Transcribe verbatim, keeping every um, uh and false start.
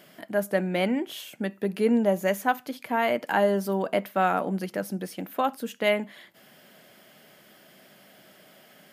dass der Mensch mit Beginn der Sesshaftigkeit, also etwa, um sich das ein bisschen vorzustellen,